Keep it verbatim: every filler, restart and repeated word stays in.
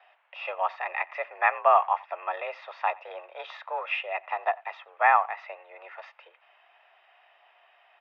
She was an active member of the Malay Society in each school she attended as well as in university.